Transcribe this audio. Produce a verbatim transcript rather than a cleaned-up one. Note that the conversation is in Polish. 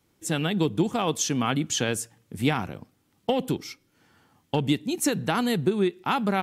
obiecanego ducha otrzymali przez wiarę. Otóż obietnice dane były Abrahamowi